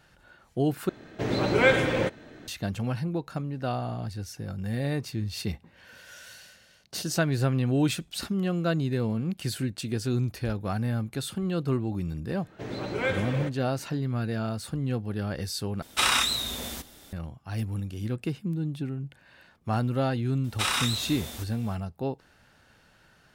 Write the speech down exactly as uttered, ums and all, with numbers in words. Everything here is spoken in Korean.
오픈 시간 정말 행복합니다 하셨어요. 네, 지은씨. 칠삼이삼 님, 오십삼 년간 일해온 기술직에서 은퇴하고 아내와 함께 손녀 돌보고 있는데요. 그동안 혼자 살림하랴 손녀 보랴 애써온 아이 보는 게 이렇게 힘든 줄은. 마누라 윤덕순 씨 고생 많았고